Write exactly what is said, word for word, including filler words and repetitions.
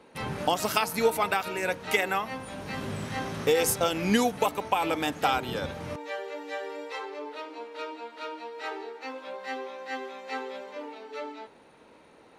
Onze gast die we vandaag leren kennen is een nieuwbakken parlementariër.